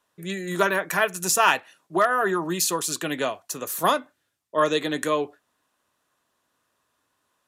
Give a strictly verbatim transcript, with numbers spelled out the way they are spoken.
You, you got to kind of decide, where are your resources going to go? To the front, or are they going to go